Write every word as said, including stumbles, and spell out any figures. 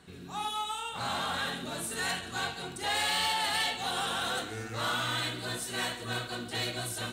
I'm gonna set the welcome table. I'm gonna set the welcome table.